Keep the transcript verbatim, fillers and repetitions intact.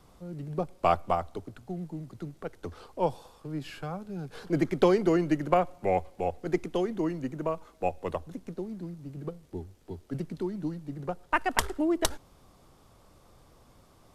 Och, wie schade.